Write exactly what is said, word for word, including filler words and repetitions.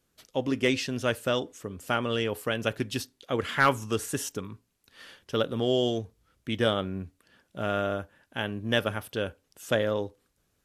obligations I felt from family or friends, I could just, I would have the system to let them all be done uh, and never have to fail